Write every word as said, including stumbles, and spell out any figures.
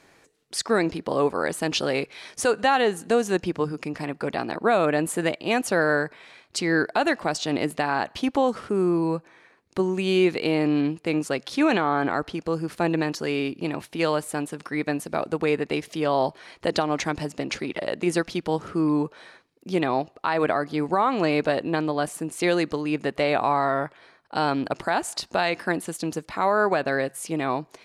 screwing people over, essentially. So that is, those are the people who can kind of go down that road. And so the answer to your other question is that people who believe in things like QAnon are people who fundamentally, you know, feel a sense of grievance about the way that they feel that Donald Trump has been treated. These are people who, you know, I would argue wrongly, but nonetheless sincerely believe that they are um, oppressed by current systems of power, whether it's, you know,